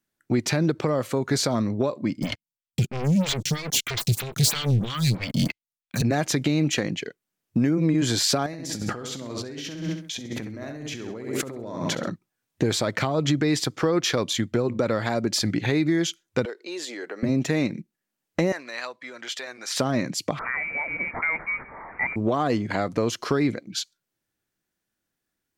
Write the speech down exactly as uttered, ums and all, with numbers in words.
we tend to put our focus on what we eat. The Muse approach puts the focus on why we eat. And that's a game changer. Noom uses science and personalization so you can manage your weight for the long term. Their psychology-based approach helps you build better habits and behaviors that are easier to maintain. And they help you understand the science behind why you have those cravings.